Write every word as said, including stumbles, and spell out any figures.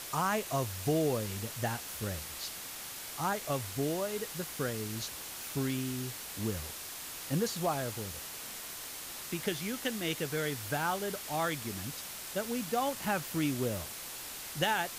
I avoid that phrase. I avoid the phrase free will. And this is why I avoid it. Because you can make a very valid argument that we don't have free will. That